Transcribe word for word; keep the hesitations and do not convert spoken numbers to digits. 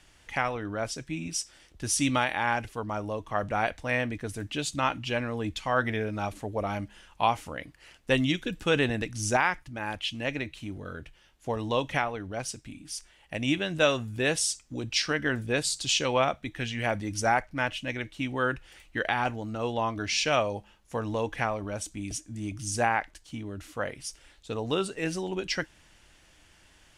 calorie recipes to see my ad for my low carb diet plan because they're just not generally targeted enough for what I'm offering. Then you could put in an exact match negative keyword for low calorie recipes. And even though this would trigger this to show up because you have the exact match negative keyword, your ad will no longer show for low calorie recipes the exact keyword phrase. So it is a little bit tricky.